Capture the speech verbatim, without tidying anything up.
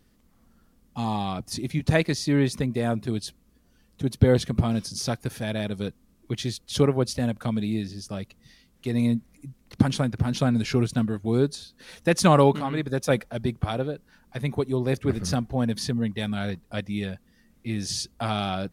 Uh, if you take a serious thing down to its to its barest components and suck the fat out of it, which is sort of what stand-up comedy is, is like getting in punchline to punchline in the shortest number of words. That's not all comedy, mm-hmm. but that's like a big part of it. I think what you're left with mm-hmm. at some point of simmering down the idea is uh,